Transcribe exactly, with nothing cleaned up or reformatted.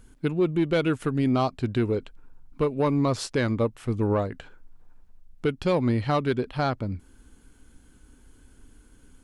It would be better for me not to do it, but one must stand up for the right. But tell me, how did it happen?